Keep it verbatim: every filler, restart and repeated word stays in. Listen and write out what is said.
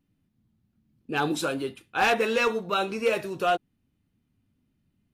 naamusaan jechuudha. Ayatollee gubbaan gisee ati utaal